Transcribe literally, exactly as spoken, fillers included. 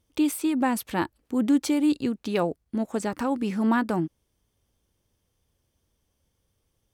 TC बासफ्रा Puducherry इउटिआव मख'जाथाव बिहोमा दं।